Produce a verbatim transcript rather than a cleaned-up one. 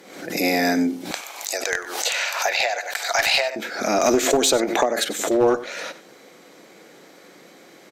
and and they're I've had I've had uh, other four seven products before.